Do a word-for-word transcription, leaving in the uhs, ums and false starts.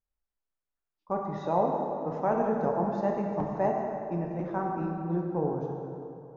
Kortisol befoarderet de omsetting fan fet yn it lichem yn glukoaze.